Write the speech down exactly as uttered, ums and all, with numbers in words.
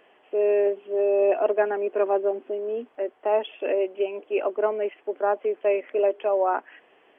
z organami prowadzącymi. Też dzięki ogromnej współpracy, i tutaj chylę czoła